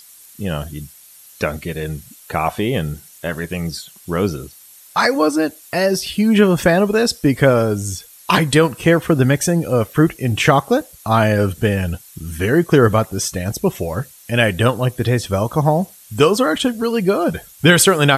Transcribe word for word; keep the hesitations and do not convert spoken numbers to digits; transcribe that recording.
you know, you dunk it in coffee and everything's roses. I wasn't as huge of a fan of this because I don't care for the mixing of fruit and chocolate. I have been very clear about this stance before, and I don't like the taste of alcohol. Those are actually really good. They're certainly not